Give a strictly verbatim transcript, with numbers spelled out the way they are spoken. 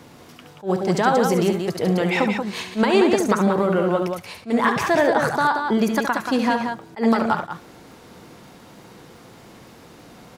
هو التجاوز اللي يثبت أنه الحب ما ينقص مع مرور الوقت من أكثر الأخطاء اللي تقع فيها المرأة.